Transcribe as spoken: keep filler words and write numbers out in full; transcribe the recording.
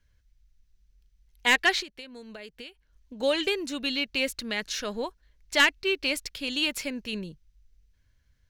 একাশিতে মুম্বইতে golden jubilee test ম্যাচসহ চারটি test খেলিয়েছেন তিনি